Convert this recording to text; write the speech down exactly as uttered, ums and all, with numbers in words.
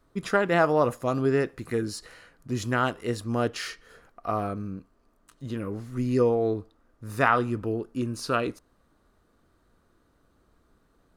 we tried to have a lot of fun with it because there's not as much, um, you know, real valuable insights.